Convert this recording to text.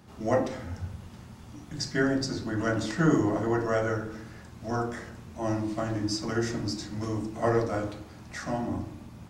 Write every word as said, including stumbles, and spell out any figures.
what experiences we went through, I would rather work on finding solutions to move out of that trauma.